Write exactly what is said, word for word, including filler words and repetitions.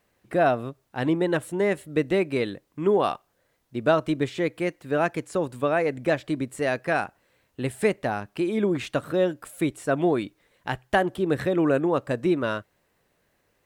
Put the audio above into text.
אגב, אני מנפנף בדגל, נוע. דיברתי בשקט ורק את סוף דבריי הדגשתי בצעקה. לפתע, כאילו השתחרר קפיץ סמוי. הטנקים החלו לנוע קדימה.